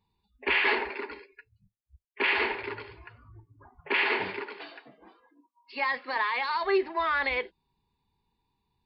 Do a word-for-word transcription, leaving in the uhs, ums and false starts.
Just what I always wanted.